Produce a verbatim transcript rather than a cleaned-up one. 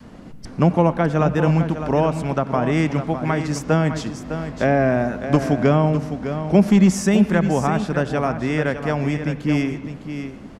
Não colocar a geladeira muito próximo da parede, um pouco mais distante é, do fogão. Conferir sempre a borracha da geladeira, que é um item que